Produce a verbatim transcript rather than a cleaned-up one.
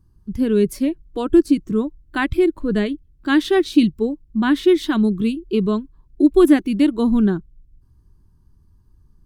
মধ্যে রয়েছে পটচিত্র, কাঠের খোদাই, কাঁসার শিল্প, বাঁশের সামগ্রী এবং উপজাতিদের গহনা।